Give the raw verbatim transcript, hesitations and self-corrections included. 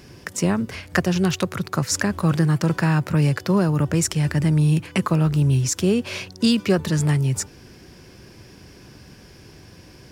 Katarzyna Sztop-Rutkowska, koordynatorka projektu Europejskiej Akademii Ekologii Miejskiej i Piotr Znaniecki,